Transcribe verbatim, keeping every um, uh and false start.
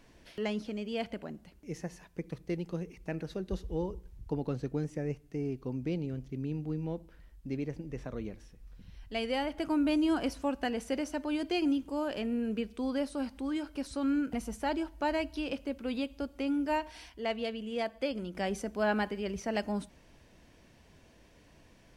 la ingeniería de este puente. ¿Esos aspectos técnicos están resueltos o como consecuencia de este convenio entre Minbu y M O P debieran desarrollarse? La idea de este convenio es fortalecer ese apoyo técnico en virtud de esos estudios que son necesarios para que este proyecto tenga la viabilidad técnica y se pueda materializar la construcción.